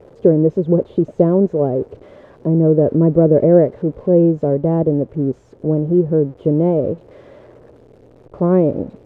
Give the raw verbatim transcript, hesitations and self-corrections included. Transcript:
and this is what she sounds like. I know that my brother Eric, who plays our dad in the piece, when he heard Janae crying,